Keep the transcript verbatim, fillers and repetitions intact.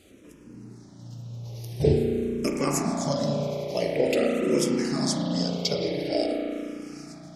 Apart from calling my daughter, who was in the house with me, and telling her